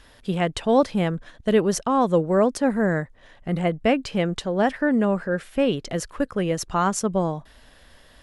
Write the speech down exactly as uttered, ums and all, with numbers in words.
He had told him that it was all the world to her, and had begged him to let her know her fate as quickly as possible.